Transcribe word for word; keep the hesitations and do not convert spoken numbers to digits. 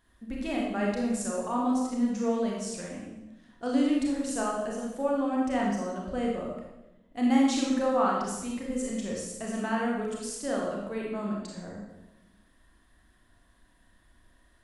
began by doing so almost in a drolling strain, alluding to herself as a forlorn damsel in a play-book, and then she would go on to speak of his interests as a matter which was still of great moment to her.